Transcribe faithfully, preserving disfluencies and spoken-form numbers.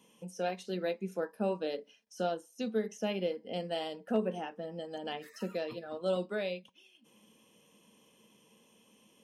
And so actually right before COVID, so I was super excited, and then COVID happened, and then I took a, you know, a little break.